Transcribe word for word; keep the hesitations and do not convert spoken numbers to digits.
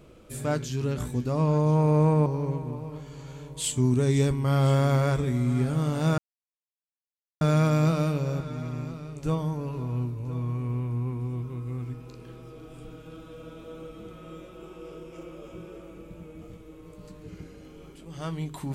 فجر خدا سوره مریم دار. تو همین